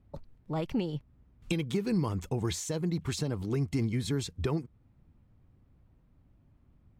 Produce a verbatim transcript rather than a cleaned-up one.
Like me. In a given month, over seventy percent of LinkedIn users don't